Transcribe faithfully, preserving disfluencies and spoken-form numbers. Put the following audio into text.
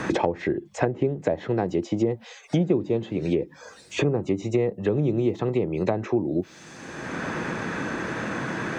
超市、餐厅在圣诞节期间依旧坚持营业，圣诞节期间仍营业商店名单出炉。